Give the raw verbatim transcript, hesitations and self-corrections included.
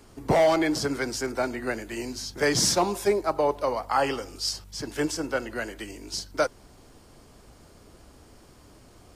born in Saint Vincent and the Grenadines, there is something about our islands, Saint Vincent and the Grenadines, that